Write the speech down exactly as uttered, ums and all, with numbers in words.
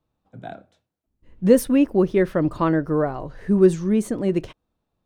about. This week, we'll hear from Conor Gorell, who was recently the